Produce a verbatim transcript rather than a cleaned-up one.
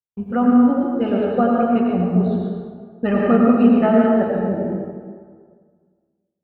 pronto de los cuatro que compuso, pero fue publicado el tercero.